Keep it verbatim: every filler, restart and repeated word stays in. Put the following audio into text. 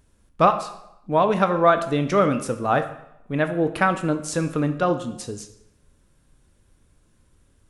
But, while we have a right to the enjoyments of life, we never will countenance sinful indulgences.